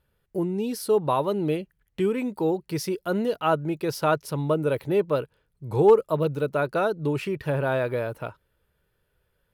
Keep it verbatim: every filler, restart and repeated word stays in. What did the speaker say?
उन्नीस सौ बावन में, ट्यूरिंग को किसी अन्य आदमी के साथ संबंध रखने पर घोर अभद्रता का दोषी ठहराया गया था।